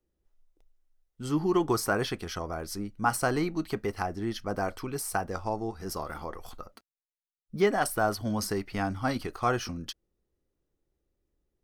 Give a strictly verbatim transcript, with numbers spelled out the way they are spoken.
ظهور و گسترش کشاورزی مسئله‌ای بود که به تدریج و در طول سده‌ها و هزاره‌ها رخ داد. یه دسته از هوموسیپین هایی که کارشون